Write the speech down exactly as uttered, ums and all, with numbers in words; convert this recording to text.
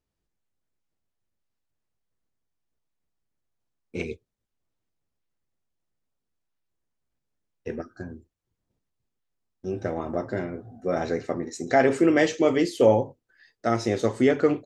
É, é bacana. Então, é bacana viajar em família assim. Cara, eu fui no México uma vez só. Então, assim, eu só fui a Cancún.